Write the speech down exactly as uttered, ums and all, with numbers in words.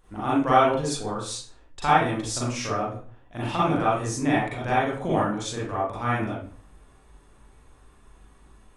and unbridled his horse, tied him to some shrub, and hung about his neck a bag of corn which they brought behind them.